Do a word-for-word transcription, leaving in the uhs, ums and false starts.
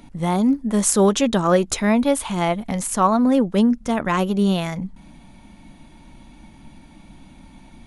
Then the soldier dolly turned his head and solemnly winked at Raggedy Ann.